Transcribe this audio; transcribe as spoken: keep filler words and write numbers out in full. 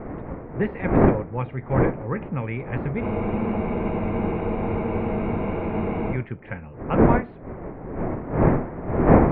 This episode was recorded originally as a video YouTube channel. Otherwise,